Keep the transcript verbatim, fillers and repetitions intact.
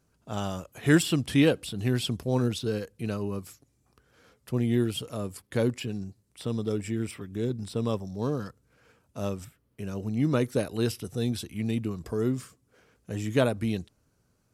Uh, here's some tips and here's some pointers that, you know, of twenty years of coaching, some of those years were good and some of them weren't, of, you know, when you make that list of things that you need to improve, as you got to be in,